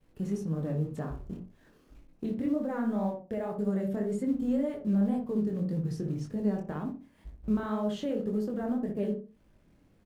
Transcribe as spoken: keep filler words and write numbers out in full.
che si sono realizzati. Il primo brano però che vorrei farvi sentire non è contenuto in questo disco in realtà, ma ho scelto questo brano perché